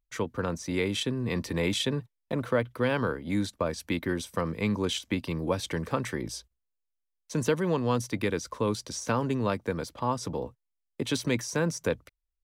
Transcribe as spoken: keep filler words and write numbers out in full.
actual pronunciation, intonation, and correct grammar used by speakers from English-speaking Western countries. Since everyone wants to get as close to sounding like them as possible, it just makes sense that